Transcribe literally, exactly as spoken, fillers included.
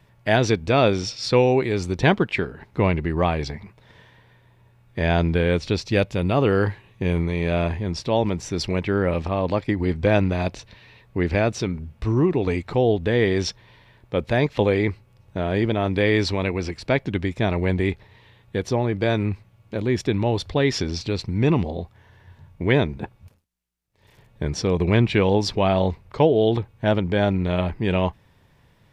As it does, so is the temperature going to be rising. And uh, it's just yet another in the uh, installments this winter of how lucky we've been that we've had some brutally cold days. But thankfully, uh, even on days when it was expected to be kind of windy, it's only been, at least in most places, just minimal wind. And so the wind chills, while cold, haven't been, uh, you know,